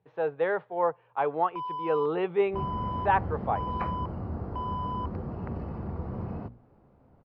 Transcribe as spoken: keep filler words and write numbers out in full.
It says, therefore, I want you to be a living sacrifice.